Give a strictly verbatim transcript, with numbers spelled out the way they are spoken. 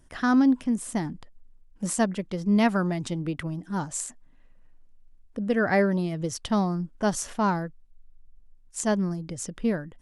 Common consent. The subject is never mentioned between us. The bitter irony of his tone thus far suddenly disappeared.